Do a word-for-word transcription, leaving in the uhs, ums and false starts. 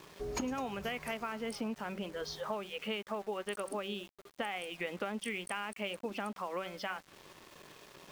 平常我们在开发一些新产品的时候，也可以透过这个会议在远端距离，大家可以互相讨论一下